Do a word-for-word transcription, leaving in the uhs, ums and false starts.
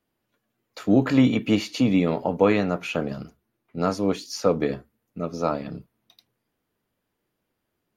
"Tłukli i pieścili ją oboje naprzemian, na złość sobie nawzajem."